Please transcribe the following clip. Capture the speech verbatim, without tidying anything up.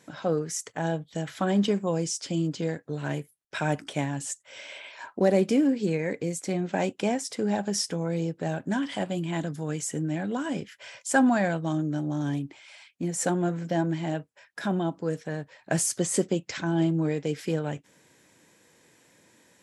host of the Find Your Voice, Change Your Life podcast. What I do here is to invite guests who have a story about not having had a voice in their life somewhere along the line. You know, some of them have come up with a, a specific time where they feel like